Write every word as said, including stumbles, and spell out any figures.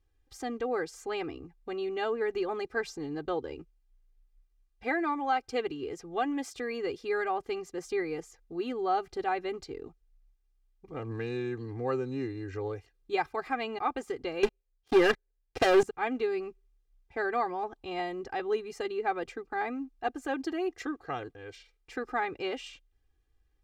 and doors slamming when you know you're the only person in the building. Paranormal activity is one mystery that here at All Things Mysterious, we love to dive into. Uh, me more than you, usually. Yeah, we're having opposite day here, because I'm doing paranormal, and I believe you said you have a true crime episode today? True crime-ish. True crime-ish.